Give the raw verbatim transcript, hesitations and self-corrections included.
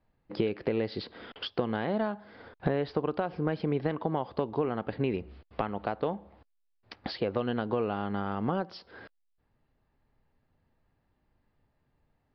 και εκτελέσεις στον αέρα. Ε, στο πρωτάθλημα είχε μηδέν κόμμα οκτώ γκολ ανά παιχνίδι πάνω κάτω, σχεδόν ένα γκολ ανά μάτς.